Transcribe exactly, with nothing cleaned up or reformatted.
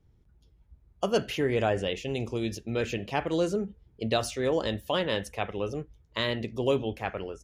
Other periodization includes merchant capitalism, industrial and finance capitalism, and global capitalism.